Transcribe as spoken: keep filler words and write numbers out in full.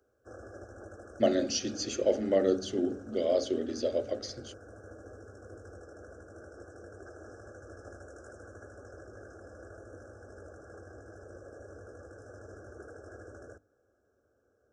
Man entschied sich offenbar dazu, Gras über die Sache wachsen zu lassen.